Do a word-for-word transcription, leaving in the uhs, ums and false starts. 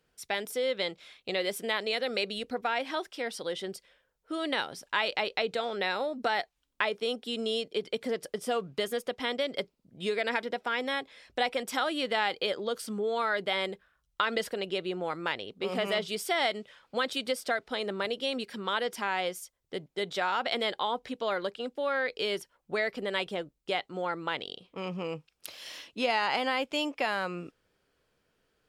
expensive and, you know, this and that and the other. Maybe you provide healthcare solutions. Who knows? I, I, I don't know, but I think you need it because it, it's, it's so business dependent. It, you're going to have to define that. But I can tell you that it looks more than I'm just going to give you more money because, mm-hmm. as you said, once you just start playing the money game, you commoditize the, the job. And then all people are looking for is where can then I get, get more money? Mm-hmm. Yeah. And I think um,